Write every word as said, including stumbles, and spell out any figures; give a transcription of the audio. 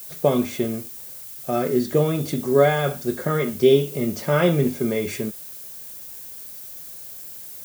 function uh, is going to grab the current date and time information